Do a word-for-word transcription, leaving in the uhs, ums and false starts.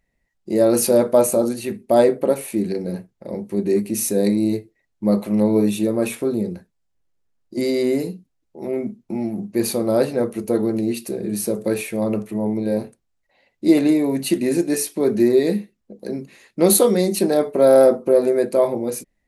E ela só é passada de pai para filho, né? É um poder que segue uma cronologia masculina. E um, um personagem, né, o protagonista, ele se apaixona por uma mulher e ele utiliza desse poder eh, não somente, né, para para alimentar o romance.